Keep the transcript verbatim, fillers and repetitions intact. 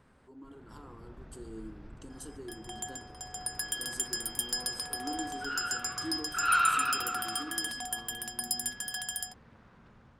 algo más relajado, algo que, que no se te dificulte tanto. Entonces, digamos, el lunes es el kilos, cinco repeticiones a un